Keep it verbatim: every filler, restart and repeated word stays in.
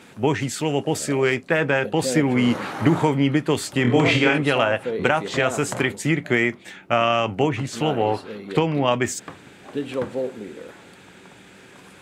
Boží slovo posiluje i tebe, posilují duchovní bytosti, boží andělé, bratři a sestry v církvi, Boží slovo k tomu, aby